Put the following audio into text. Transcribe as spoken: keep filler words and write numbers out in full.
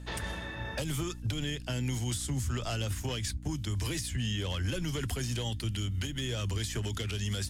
Elle veut donner un nouveau souffle à la Foire Expo de Bressuire. La nouvelle présidente de B B A Bressuire Bocage Animation